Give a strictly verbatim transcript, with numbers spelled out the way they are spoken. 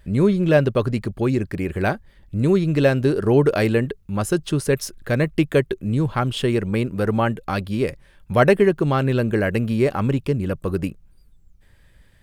New England பகுதிக்குப் போயிருக்கிறீர்களா? New England, road Island, மசச்சூஸெட்ஸ், Connecticut, new Hampshire, main, Vermont ஆகிய வடகிழக்கு மாநிலங்கள் அடங்கிய அமெரிக்க நிலப்பகுதி.